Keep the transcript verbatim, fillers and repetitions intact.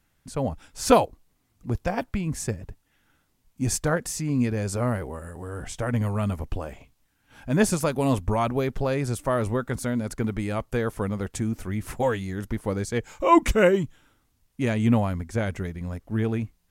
so on. So, with that being said, you start seeing it as, all right, we're we're starting a run of a play. And this is like one of those Broadway plays, as far as we're concerned, that's going to be up there for another two, three, four years before they say, okay. Yeah, you know I'm exaggerating. Like, really?